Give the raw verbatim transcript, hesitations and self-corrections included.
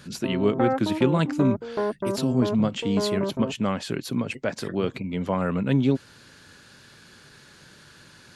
that you work with, because if you like them, it's always much easier, it's much nicer, it's a much better working environment, and you'll